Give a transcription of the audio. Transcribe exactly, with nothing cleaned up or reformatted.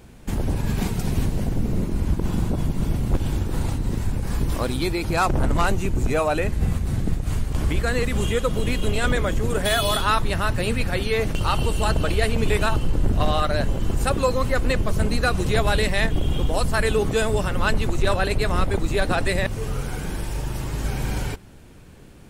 और ये देखिए आप, हनुमान जी भुजिया वाले। बीकानेरी भुजिया तो पूरी दुनिया में मशहूर है और आप यहाँ कहीं भी खाइए आपको स्वाद बढ़िया ही मिलेगा। और सब लोगों के अपने पसंदीदा भुजिया वाले हैं, तो बहुत सारे लोग जो हैं वो हनुमान जी भुजिया वाले के वहाँ पे भुजिया खाते हैं।